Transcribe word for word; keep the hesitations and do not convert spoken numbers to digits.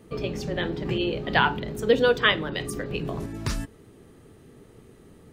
it takes for them to be adopted. So there's no time limits for people.